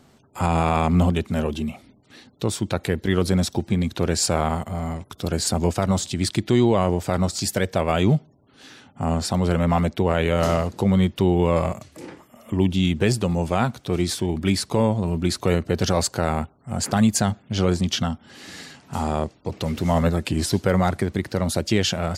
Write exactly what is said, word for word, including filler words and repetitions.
a mnohodetné rodiny. To sú také prirodzené skupiny, ktoré sa, ktoré sa vo farnosti vyskytujú a vo farnosti stretávajú. A samozrejme máme tu aj komunitu ľudí bez domova, ktorí sú blízko, lebo blízko je Petržalská stanica železničná. A potom tu máme taký supermarket, pri ktorom sa tiež